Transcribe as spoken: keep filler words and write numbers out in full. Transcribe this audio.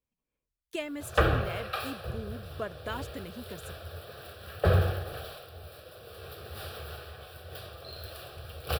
Chemistry lab کی بو برداشت نہیں کر سکتی۔